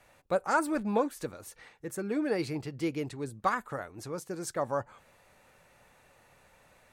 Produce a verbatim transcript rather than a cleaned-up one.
But as with most of us, it's illuminating to dig into his background so as to discover